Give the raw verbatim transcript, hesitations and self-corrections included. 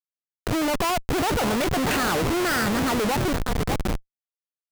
คือแล้วก็คือถ้าเกิดมันไม่เป็นข่าวขึ้นมานะคะหรือว่าคือ